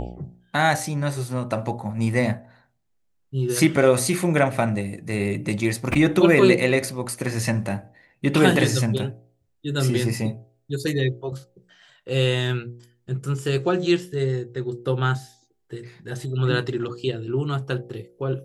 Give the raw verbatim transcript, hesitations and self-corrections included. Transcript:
Ah, sí, no, eso no, tampoco, ni idea. Ni idea. Sí, pero sí fue un gran fan de, de, de Gears, porque yo ¿Cuál tuve el, fue? el Xbox trescientos sesenta. Yo tuve el Ah, yo trescientos sesenta. también. Yo Sí, sí, también, sí. sí. Yo soy de Xbox. Eh, entonces, ¿cuál Gears te, te gustó más? De- de- así como de la trilogía, del uno hasta el tres. ¿Cuál,